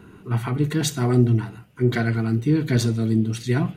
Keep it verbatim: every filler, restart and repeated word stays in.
La fàbrica està abandonada, encara que a l'antiga casa de l'industrial